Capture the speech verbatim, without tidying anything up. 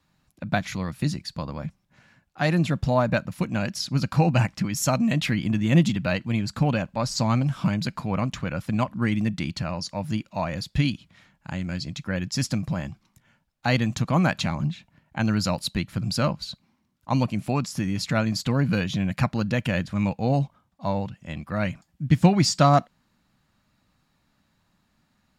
A Bachelor of Physics, by the way. Aidan's reply about the footnotes was a callback to his sudden entry into the energy debate when he was called out by Simon Holmes Accord on Twitter for not reading the details of the I S P, A E M O's Integrated System Plan. Aidan took on that challenge, and the results speak for themselves. I'm looking forward to the Australian story version in a couple of decades when we're all old and grey. Before we start,